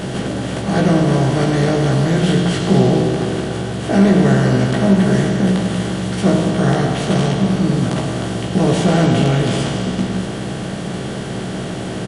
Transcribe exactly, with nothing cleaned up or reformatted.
I don't know of any other music school anywhere in the country, except perhaps out in Los Angeles.